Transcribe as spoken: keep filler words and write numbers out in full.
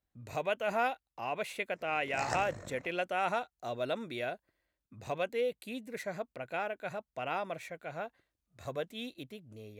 भवतः आवश्यकतायाः जटिलताः अवलम्ब्य, भवते कीदृशः प्रकारकः परामर्शकः भवती इति ज्ञेयम्।